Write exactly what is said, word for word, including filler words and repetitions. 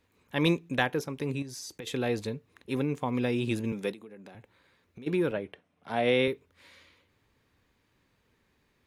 I mean, that is something he's specialized in. Even in Formula E, he's been very good at that. Maybe you're right. I